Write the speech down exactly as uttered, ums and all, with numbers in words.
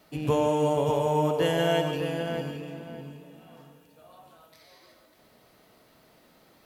بودنی